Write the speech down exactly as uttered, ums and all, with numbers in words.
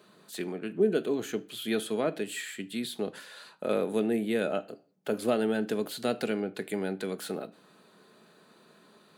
з цими людьми для того, щоб з'ясувати, що дійсно вони є так званими антивакцинаторами, такими антивакцинаторами.